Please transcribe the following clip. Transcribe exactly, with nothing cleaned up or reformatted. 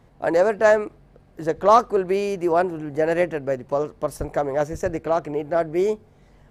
and every time the clock will be the one will be generated by the person coming. As I said, the clock need not be